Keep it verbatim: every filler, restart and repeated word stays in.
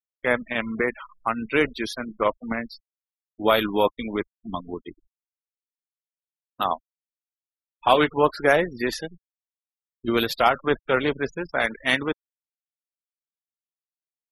can embed one hundred JSON documents while working with MongoDB. Now, how it works, guys? JSON, you will start with curly braces and end with